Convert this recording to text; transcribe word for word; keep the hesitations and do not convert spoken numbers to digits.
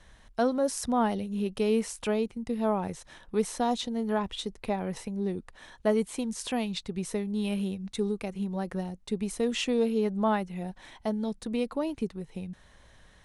Almost smiling, he gazed straight into her eyes with such an enraptured, caressing look that it seemed strange to be so near him, to look at him like that, to be so sure he admired her, and not to be acquainted with him.